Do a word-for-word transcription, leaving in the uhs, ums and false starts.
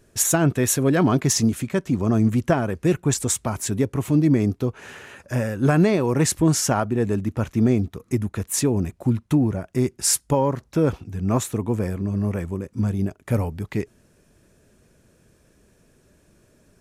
interessante e, se vogliamo, anche significativo, no? Invitare per questo spazio di approfondimento eh, la neo responsabile del Dipartimento Educazione, Cultura e Sport del nostro governo, onorevole Marina Carobbio, che